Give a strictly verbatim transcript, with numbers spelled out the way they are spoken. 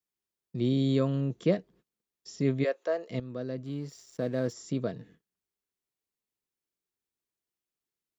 Lee Yong Kiat, Sylvia Tan and Balaji Sadasivan.